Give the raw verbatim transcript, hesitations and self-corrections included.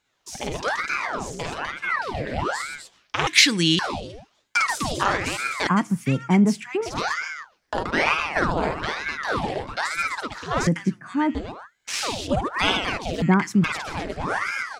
Actually, opposite end of truth. But because not